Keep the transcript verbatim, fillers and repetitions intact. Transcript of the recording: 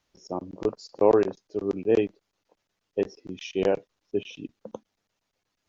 some good stories to relate as he sheared the sheep.